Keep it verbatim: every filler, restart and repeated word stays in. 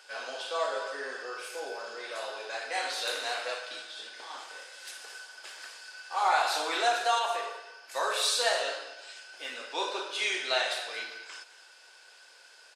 I'm going to start up here in verse four and read all the way back down to seven. That'll help keep us in context. Alright, so we left off at verse seven in the book of Jude last week.